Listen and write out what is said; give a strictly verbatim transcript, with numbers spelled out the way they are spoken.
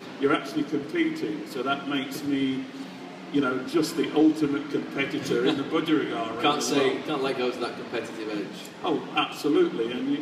You're actually competing, so that makes me, you know, just the ultimate competitor in the Budgerigar. Can't say, well. Can't let go of that competitive edge. Oh, absolutely, and you